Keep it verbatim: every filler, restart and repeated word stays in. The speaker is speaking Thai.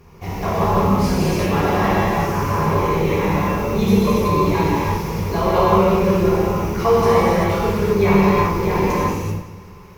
แต่ว่าผมรู้สึกที่จะมาได้สาขายี่สิบกว่าปีแล้วเราก็เข้าใจทุกอย่างทุกอย่าง